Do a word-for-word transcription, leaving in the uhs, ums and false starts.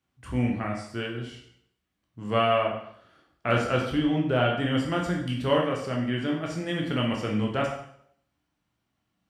توم هستش و از از توی اون دردی، مثلا من اصلا گیتار دستم میگیرم اصلا نمیتونم مثلا نو دست